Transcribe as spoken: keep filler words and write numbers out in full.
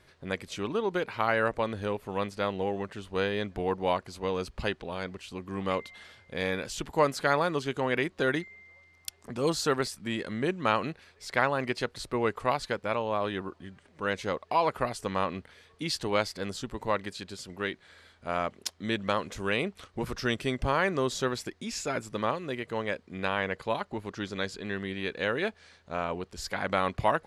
And that gets you a little bit higher up on the hill for runs down Lower Winters Way and Boardwalk, as well as Pipeline, which will groom out. And Superquad and Skyline, those get going at eight thirty. Those service the mid-mountain. Skyline gets you up to Spillway Crosscut. That'll allow you to branch out all across the mountain, east to west, and the Superquad gets you to some great uh, mid-mountain terrain. Whiffletree and King Pine, those service the east sides of the mountain. They get going at nine o'clock. Whiffletree is a nice intermediate area uh, with the Skybound Park,